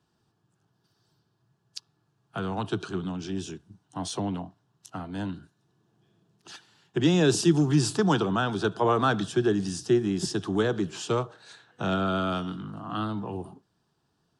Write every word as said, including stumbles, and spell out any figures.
Alors, on te prie au nom de Jésus, en son nom. Amen. Eh bien, euh, si vous visitez moindrement, vous êtes probablement habitué d'aller visiter des sites web et tout ça. Euh, en,